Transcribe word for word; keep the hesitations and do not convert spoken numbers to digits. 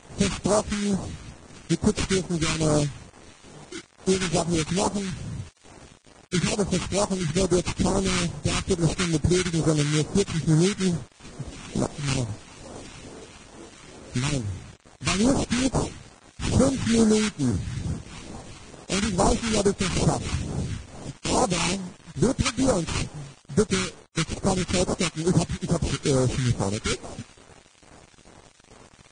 versprochen, die Kids dürfen gerne ihre Sachen jetzt machen. Ich habe versprochen, ich werde jetzt keine Dreiviertelstunde predigen, sondern nur vierzig Minuten. Nein. Bei mir steht fünf Minuten. Und ich weiß nicht, ob ich das schaffe. Aber wir probieren es. Bitte, das kann ich selbst denken. Ich habe ich hab, äh, schon gefordert.